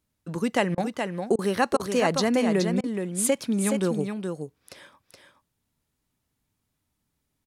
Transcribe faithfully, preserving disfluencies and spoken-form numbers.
brutalement, brutalement aurait rapporté, aurait rapporté à Jamel Lelmi sept millions d'euros.